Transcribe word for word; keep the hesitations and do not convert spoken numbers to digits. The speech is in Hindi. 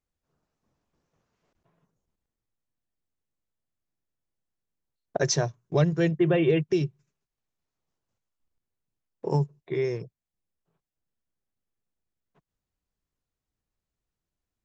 अच्छा, one twenty by eighty. Okay.